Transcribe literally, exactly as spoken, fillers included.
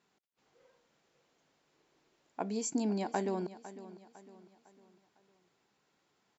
объясни мне алена